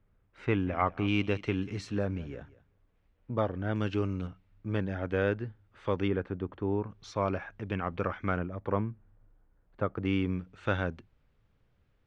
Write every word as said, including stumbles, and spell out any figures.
في العقيدة الإسلامية. برنامج من إعداد فضيلة الدكتور صالح بن عبد الرحمن الأطرم، تقديم فهد.